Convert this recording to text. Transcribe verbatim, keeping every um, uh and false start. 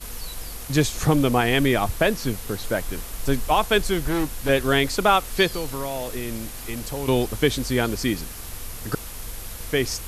just from the Miami offensive perspective. It's an offensive group that ranks about fifth overall in, in total efficiency on the season. Faced